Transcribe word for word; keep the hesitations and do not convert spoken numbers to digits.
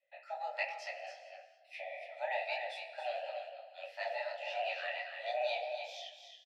Contacteur fut relevé de ce commandement en faveur du général Lignievich.